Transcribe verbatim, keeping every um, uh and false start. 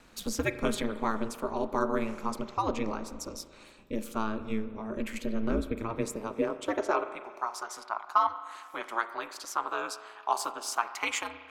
specific posting requirements for all barbering and cosmetology licenses. If uh, you are interested in those, we can obviously help you out. Check us out at people processes dot com. We have direct links to some of those. Also, the citation